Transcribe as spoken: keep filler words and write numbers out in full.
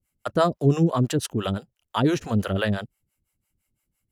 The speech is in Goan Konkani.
आतां अंदू आमच्या स्कुलांत, आयुश मंत्रालयान